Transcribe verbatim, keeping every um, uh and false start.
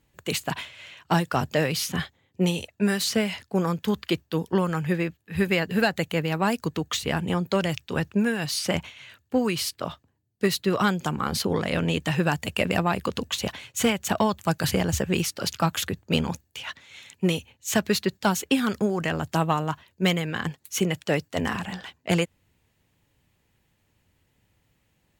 aikaa töissä, niin myös se, kun on tutkittu luonnon hyvi, hyviä, hyvätekeviä vaikutuksia, niin on todettu, että myös se puisto pystyy antamaan sulle jo niitä hyvätekeviä vaikutuksia. Se, että sä oot vaikka siellä se viisitoista kaksikymmentä minuuttia, niin sä pystyt taas ihan uudella tavalla menemään sinne töitten äärelle. Eli